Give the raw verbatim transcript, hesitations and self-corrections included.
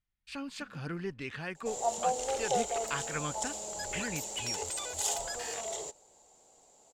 संशकहरूले देखाएको अत्यधिक आक्रामकता घृणित थियो।